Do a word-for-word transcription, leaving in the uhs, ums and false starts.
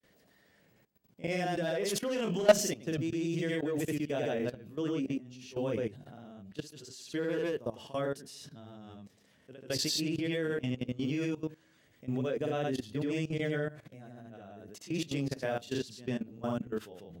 And uh, it's really a blessing to be here with you guys. I've really enjoyed um, just the spirit, the heart um, that I see here in, in you, and what God is doing here. And uh, the teachings have just been wonderful.